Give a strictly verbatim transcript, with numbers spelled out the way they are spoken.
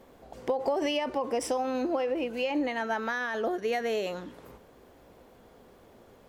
Pocos días porque son jueves y viernes nada más, los días de,